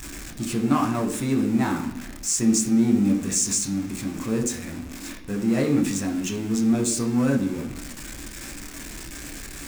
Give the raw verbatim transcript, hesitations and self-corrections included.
He could not help feeling now, since the meaning of this system had become clear to him, that the aim of his energy was a most unworthy one.